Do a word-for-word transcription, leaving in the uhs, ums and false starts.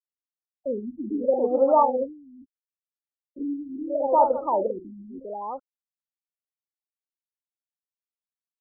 ถึงเรียนรู้หรือยังก็เป็นข่าวใหญ่ไปแล้ว